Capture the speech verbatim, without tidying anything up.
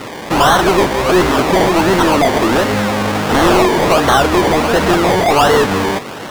मार्ग भी नहीं होना चाहिए। मार्ग संस्कृति में हमारे